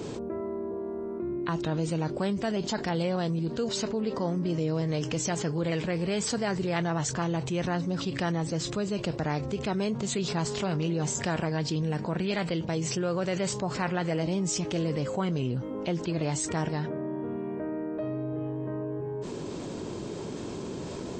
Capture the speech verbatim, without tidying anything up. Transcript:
A través de la cuenta de Chacaleo en YouTube se publicó un video en el que se asegura el regreso de Adriana Abascal a tierras mexicanas después de que prácticamente su hijastro Emilio Azcárraga Gallín la corriera del país luego de despojarla de la herencia que le dejó Emilio, el Tigre Azcárraga.